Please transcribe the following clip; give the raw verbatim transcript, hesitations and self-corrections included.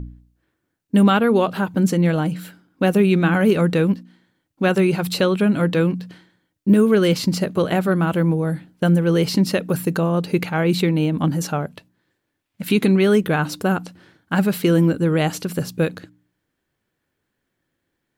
No matter what happens in your life, whether you marry or don't, whether you have children or don't, no relationship will ever matter more than the relationship with the God who carries your name on his heart. If you can really grasp that, I have a feeling that the rest of this book